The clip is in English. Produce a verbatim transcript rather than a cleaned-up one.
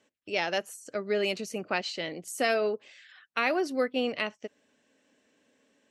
Yeah, that's a really interesting question. So I was working at the